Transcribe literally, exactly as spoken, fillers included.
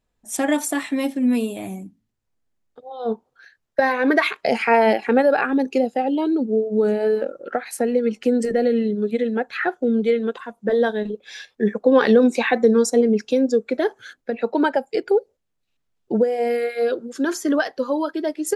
تصرف صح مية في المية يعني. اه. فحماده ح- ح- حماده بقى عمل كده فعلا، وراح سلم الكنز ده للمدير المتحف، ومدير المتحف بلغ ال- الحكومه، قال لهم في حد ان هو سلم الكنز وكده. فالحكومه كافئته، و... وفي نفس الوقت هو كده كسب.